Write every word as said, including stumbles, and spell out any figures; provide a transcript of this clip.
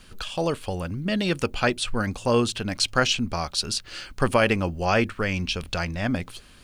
colorful, and many of the pipes were enclosed in expression boxes, providing a wide range of dynamic